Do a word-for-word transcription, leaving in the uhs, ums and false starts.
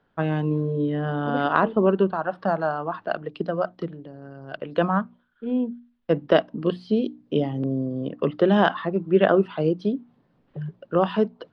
فيعني آه، عارفة برضو اتعرفت على واحدة قبل كده وقت ال- الجامعة. امم. كانت بصي يعني قلت لها حاجة كبيرة قوي في حياتي راحت.